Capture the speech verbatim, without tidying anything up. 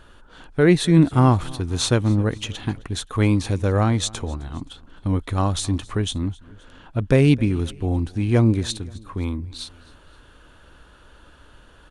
Very soon after the seven wretched hapless queens had their eyes torn out and were cast into prison, a baby was born to the youngest of the queens.